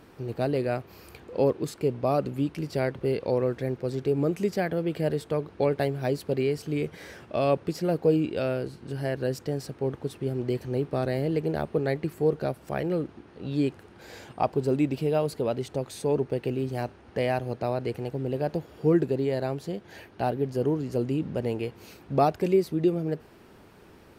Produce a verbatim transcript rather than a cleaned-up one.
निकालेगा। और उसके बाद वीकली चार्ट पे overall trend positive, monthly chart में भी खैर स्टॉक ऑल टाइम हाइस पर ही है, इसलिए पिछला कोई जो है रेजिस्टेंस सपोर्ट कुछ भी हम देख नहीं पा रहे हैं। लेकिन आपको चौरानवे का फाइनल ये आपको जल्दी दिखेगा, उसके बाद स्टॉक सौ रुपये के लिए यहाँ तैयार होता हुआ देखने को मिलेगा। तो होल्ड करिए आराम से, टारगेट ज़रूर जल्दी बनेंगे। बात कर लिए इस वीडियो में हमने